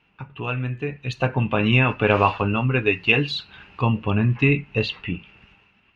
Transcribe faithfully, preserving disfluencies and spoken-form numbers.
Actualmente esta compañía opera bajo el nombre de Jelcz Componenty S P